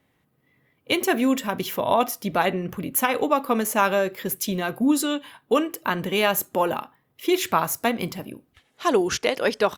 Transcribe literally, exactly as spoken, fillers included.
Interviewt habe ich vor Ort die beiden Polizeioberkommissare Christina Guse und Andreas Boller. Viel Spaß beim Interview. Hallo, stellt euch doch